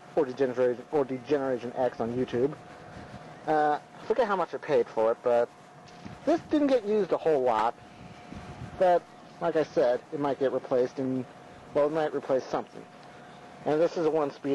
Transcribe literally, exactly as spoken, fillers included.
or Degeneration, or Degeneration X on YouTube. Uh, I forget how much I paid for it, but this didn't get used a whole lot. But, like I said, it might get replaced, and, well, it might replace something. And this is a one-speed